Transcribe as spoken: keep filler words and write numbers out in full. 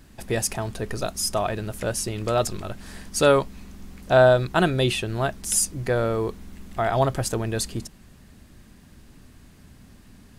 F P S counter because that started in the first scene, but that doesn't matter. So um, animation, let's go. Alright, I want to press the Windows key.